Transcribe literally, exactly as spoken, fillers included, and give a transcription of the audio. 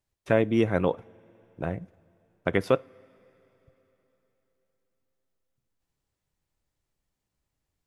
Chai bia Hà Nội. Đấy là cái suất.